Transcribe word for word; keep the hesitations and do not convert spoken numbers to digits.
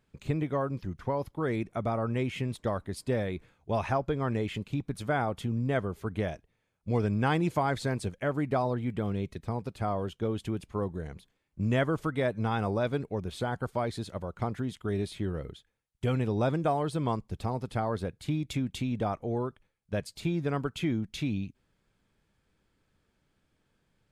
kindergarten through twelfth grade about our nation's darkest day while helping our nation keep its vow to never forget. More than ninety-five cents of every dollar you donate to Tunnel to Towers goes to its programs. Never forget nine eleven or the sacrifices of our country's greatest heroes. Donate eleven dollars a month to Tunnel to Towers at T two T dot org. That's T, the number two, T.